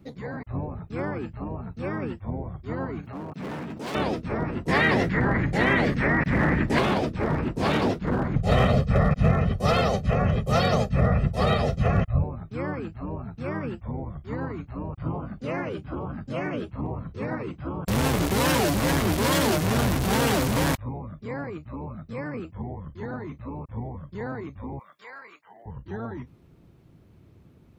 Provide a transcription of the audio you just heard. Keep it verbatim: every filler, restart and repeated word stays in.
Yuri, Yuri, Yuri, Yuri, Yuri, Yuri, Yuri, Yuri, Yuri.